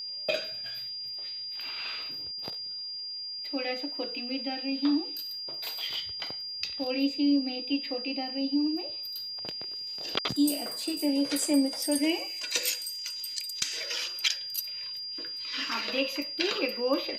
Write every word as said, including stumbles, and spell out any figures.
थोड़ा सा कोथिंबीर डाल रही हूँ, थोड़ी सी मेथी छोटी डाल रही हूँ मैं। ये अच्छी तरीके से मिक्स हो जाए। आप देख सकते हैं ये गोश्त